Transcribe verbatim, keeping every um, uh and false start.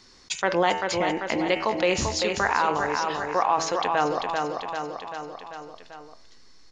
for lead, for tin, lead, and nickel-based super alloys were also developed.